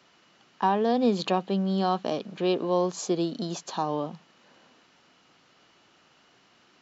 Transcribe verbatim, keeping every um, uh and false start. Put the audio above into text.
Arland is dropping me off at Great World City East Tower